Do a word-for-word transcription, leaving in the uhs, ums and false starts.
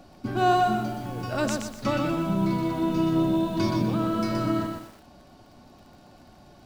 Las